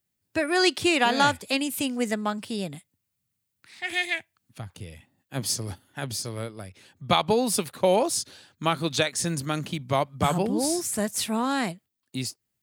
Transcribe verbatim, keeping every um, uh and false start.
But really cute. Yeah. I loved anything with a monkey in it. Fuck yeah. Absolutely. Absolutely. Bubbles, of course. Michael Jackson's monkey bu- Bubbles. Bubbles, that's right. Used,